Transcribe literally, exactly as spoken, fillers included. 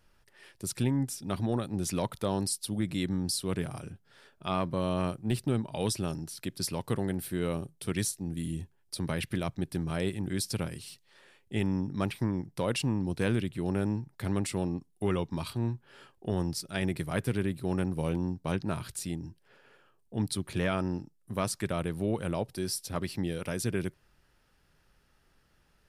Das klingt nach Monaten des Lockdowns zugegeben surreal. Aber nicht nur im Ausland gibt es Lockerungen für Touristen, wie zum Beispiel ab Mitte Mai in Österreich. In manchen deutschen Modellregionen kann man schon Urlaub machen und einige weitere Regionen wollen bald nachziehen. Um zu klären, was gerade wo erlaubt ist, habe ich mir Reiseredakteur